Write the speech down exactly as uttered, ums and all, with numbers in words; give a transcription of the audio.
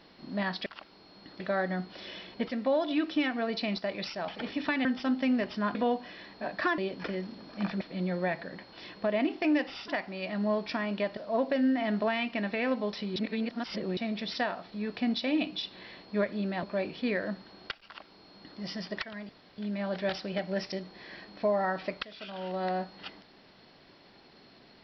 master gardener. It's in bold. You can't really change that yourself. If you find something that's not bold, uh, contact the information in your record. But anything that's, contact me and we'll try and get the open and blank and available to you. You can change yourself. You can change your email right here. This is the current email address we have listed for our fictional uh,